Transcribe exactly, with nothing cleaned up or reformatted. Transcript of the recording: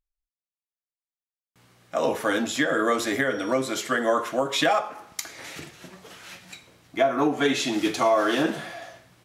Hello friends, Jerry Rosa here in the Rosa Stringworks workshop. Got an Ovation guitar in.